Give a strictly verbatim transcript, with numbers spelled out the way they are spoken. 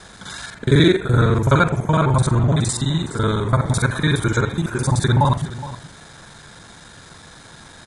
Et euh, voilà pourquoi Laurent Salomon ici euh, va consacrer ce chapitre essentiellement à